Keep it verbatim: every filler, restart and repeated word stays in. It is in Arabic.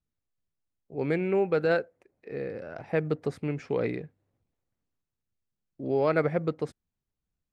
ومنه بدأت آه، احب التصميم شوية. وانا بحب التصميم